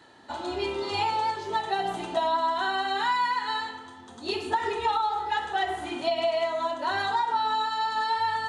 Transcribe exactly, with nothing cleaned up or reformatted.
Не ведь нежно, как всегда, и взахнет, как посидела голова.